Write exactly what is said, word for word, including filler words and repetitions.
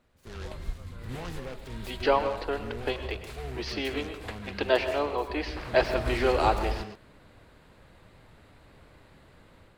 Ji-Jong turned to painting, receiving international notice as a visual artist.